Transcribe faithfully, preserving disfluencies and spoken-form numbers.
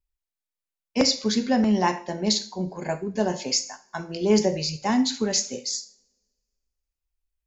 És possiblement l'acte més concorregut de la festa, amb milers de visitants forasters.